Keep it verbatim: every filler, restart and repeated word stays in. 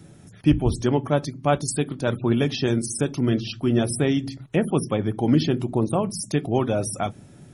People's Democratic Party Secretary for Elections, Settlement Shikwinya, said efforts by the Commission to consult stakeholders are